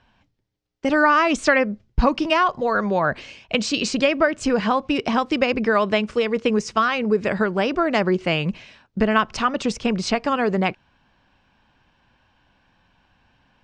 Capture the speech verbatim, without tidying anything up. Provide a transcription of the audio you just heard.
that her eyes started poking out more and more. And she, she gave birth to a healthy, healthy baby girl. Thankfully, everything was fine with her labor and everything. But an optometrist came to check on her the next